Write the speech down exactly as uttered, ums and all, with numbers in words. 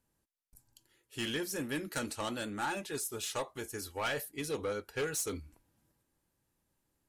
He lives in Wincanton and manages the shop with his wife Isobel Pearson.